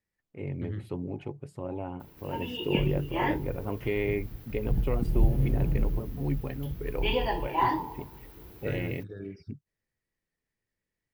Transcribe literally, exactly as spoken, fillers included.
Eh, me Ujú. gustó mucho pues toda la, toda la historia, todas las guerras, aunque Game of Thrones tuvo un final que no fue muy bueno, pero bueno, en fin. Bueno, Eh, ¿qué dices?